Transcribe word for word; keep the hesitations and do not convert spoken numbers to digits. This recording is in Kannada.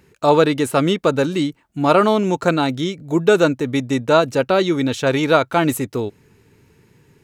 ಅವರಿಗೆ ಸಮೀಪದಲ್ಲಿ ಮರಣೋನ್ಮುಖನಾಗಿ ಗುಡ್ಡದಂತೆ ಬಿದ್ದಿದ್ದ ಜಟಾಯುವಿನ ಶರೀರ ಕಾಣಿಸಿತು.